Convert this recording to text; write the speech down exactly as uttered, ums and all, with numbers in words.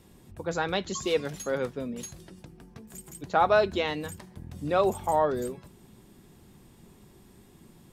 Because I might just save it for Hifumi. Futaba again. No Haru.